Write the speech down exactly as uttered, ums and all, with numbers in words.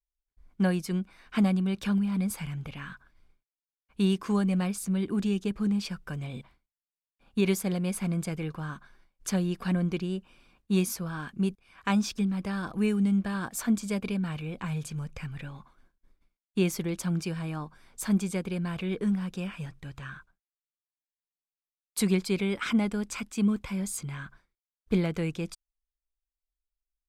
너희 중 하나님을 경외하는 사람들아, 이 구원의 말씀을 우리에게 보내셨거늘 예루살렘에 사는 자들과 저희 관원들이 예수와 및 안식일마다 외우는 바 선지자들의 말을 알지 못하므로 예수를 정죄하여 선지자들의 말을 응하게 하였도다. 죽일 죄를 하나도 찾지 못하였으나 빌라도에게